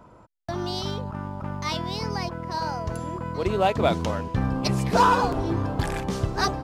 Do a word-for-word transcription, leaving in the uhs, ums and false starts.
For me, I really like corn. What do you like about corn? It's corn!